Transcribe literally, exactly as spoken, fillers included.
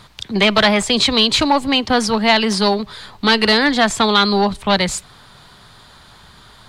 Débora, recentemente o Movimento Azul realizou uma grande ação lá no Horto Florestal